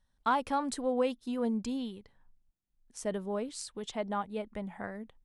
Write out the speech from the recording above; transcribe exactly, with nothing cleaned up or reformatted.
"I come to awake you indeed," said a voice which had not yet been heard.